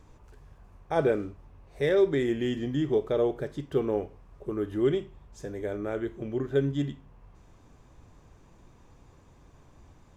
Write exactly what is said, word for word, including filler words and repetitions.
adan heewɓe e leydi ndi ko karaw kacittono kono joni Sénégal naaɓe ko mburu tan jiɗi